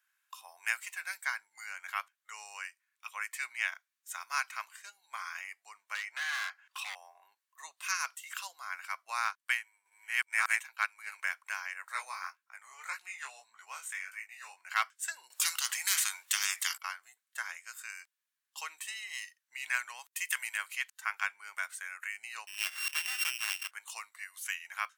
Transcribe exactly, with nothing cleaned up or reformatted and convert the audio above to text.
ของแนวคิดทางด้านการเมืองนะครับโดยอัลกอริทึมเนี่ยสามารถทำเครื่องหมายบนใบหน้าของรูปภาพที่เข้ามานะครับว่าเป็นแนวในทางการเมืองแบบใดระหว่างอนุรักษ์นิยมหรือว่าเสรีนิยมนะครับซึ่งคำตอบที่น่าสนใจจากการวิจัยก็คือคนที่มีแนวโน้มที่จะมีแนวคิดทางการเมืองแบบเสรีนิยมเนี่ยในส่วนใหญ่จะเป็นคนผิวสีนะครับ